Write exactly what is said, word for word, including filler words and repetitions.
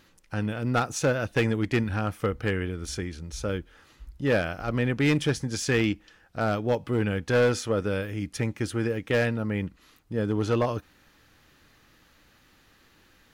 and and that's a, a thing that we didn't have for a period of the season. So yeah, I mean, it'd be interesting to see uh, what Bruno does, whether he tinkers with it again. I mean, yeah, there was a lot of